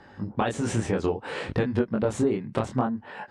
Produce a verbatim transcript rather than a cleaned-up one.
Und meistens ist es ja so. Dann wird man das sehen. Was man